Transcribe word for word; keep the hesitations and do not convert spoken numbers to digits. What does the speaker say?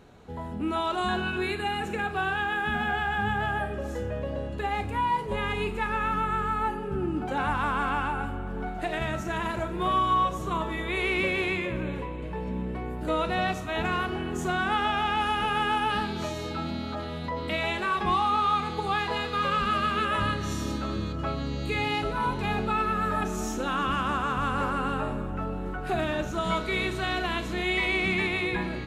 No lo olvides jamás, pequeña, y canta. Es hermoso vivir con esperanzas. El amor puede más que lo que pasa. Eso quise decir.